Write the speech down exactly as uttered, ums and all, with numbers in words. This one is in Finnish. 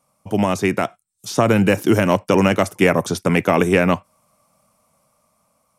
luopumaan siitä sudden death yhden ottelun ekasta kierroksesta, mikä oli hieno,